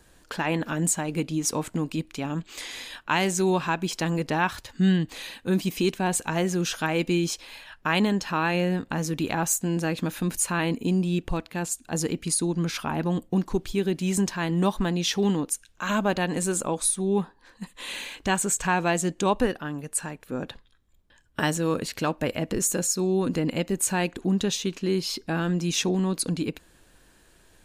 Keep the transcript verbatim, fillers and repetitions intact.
kleinen Anzeige, die es oft nur gibt, ja. Also habe ich dann gedacht, hm, irgendwie fehlt was, also schreibe ich einen Teil, also die ersten, sage ich mal, fünf Zeilen in die Podcast, also Episodenbeschreibung und kopiere diesen Teil nochmal in die Shownotes. Aber dann ist es auch so, dass es teilweise doppelt angezeigt wird. Also ich glaube, bei Apple ist das so, denn Apple zeigt unterschiedlich ähm, die Shownotes und die Episoden.